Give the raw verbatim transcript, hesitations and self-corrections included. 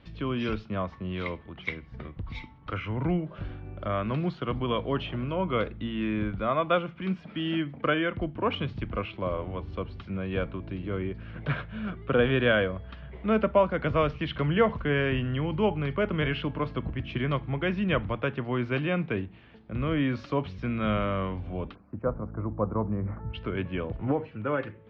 Все, ее снял с нее, получается, кожуру. Но мусора было очень много, и она даже, в принципе, проверку прочности прошла. Вот, собственно, я тут ее и проверяю. Но эта палка оказалась слишком легкая и неудобная, и поэтому я решил просто купить черенок в магазине, обмотать его изолентой. Ну и, собственно, вот. Сейчас расскажу подробнее, что я делал. В общем, давайте